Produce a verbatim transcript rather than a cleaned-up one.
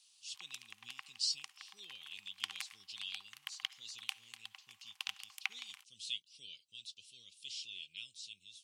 Spending the week in Saint Croix in the U S Virgin Islands, the president rang in twenty twenty-three from Saint Croix once before officially announcing his